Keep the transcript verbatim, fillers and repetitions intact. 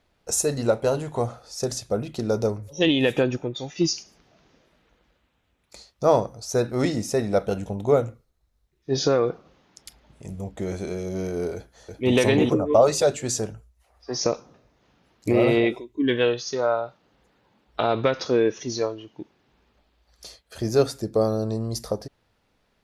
Celle, il a perdu quoi. Celle, c'est pas lui qui l'a down. Celle, il a perdu contre son fils. Non, celle, oui, celle, il a perdu contre Gohan. C'est ça, ouais. Et donc, euh, euh, Mais il donc a Son gagné Goku n'a pas contre. réussi à tuer celle. C'est ça. Voilà. Mais Goku, il avait réussi à, à battre euh, Freezer, du coup. Freezer, c'était pas un ennemi stratégique.